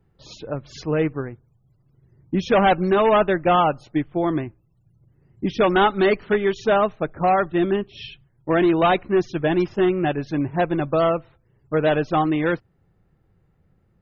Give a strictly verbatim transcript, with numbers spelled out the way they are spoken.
of slavery. You shall have no other gods before me. You shall not make for yourself a carved image or any likeness of anything that is in heaven above or that is on the earth